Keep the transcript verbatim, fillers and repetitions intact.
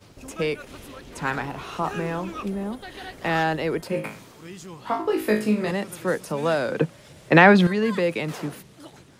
take time. I had a Hotmail email, and it would take probably fifteen minutes for it to load. And I was really big into